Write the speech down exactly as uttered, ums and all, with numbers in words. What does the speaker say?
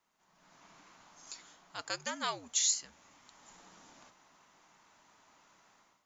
а когда научишься